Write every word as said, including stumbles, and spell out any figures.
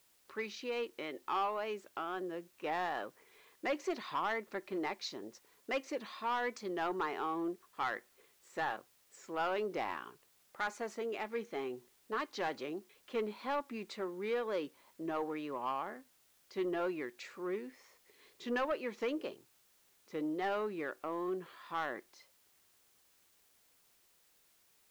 appreciate, and always on the go. Makes it hard for connections. Makes it hard to know my own heart. So, slowing down, processing everything, not judging, can help you to really know where you are, to know your truth, to know what you're thinking, to know your own heart.